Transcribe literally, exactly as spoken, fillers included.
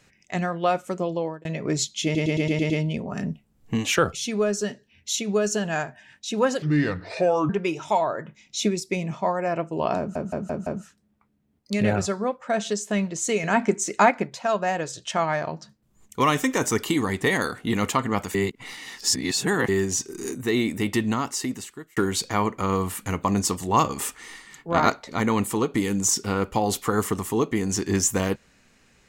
and her love for the Lord, and it was genuine. Sure. She wasn't, she wasn't a, she wasn't being hard to be hard. She was being hard out of love. Of, of, of, of. You know, yeah. It was a real precious thing to see. And I could see, I could tell that as a child. Well, I think that's the key right there. You know, talking about the faith is they, they did not see the scriptures out of an abundance of love. Right. Uh, I know in Philippians, uh, Paul's prayer for the Philippians is that